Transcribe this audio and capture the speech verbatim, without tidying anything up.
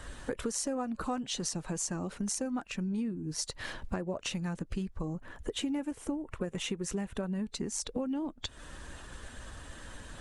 Margaret was so unconscious of herself and so much amused by watching other people that she never thought whether she was left unnoticed or not.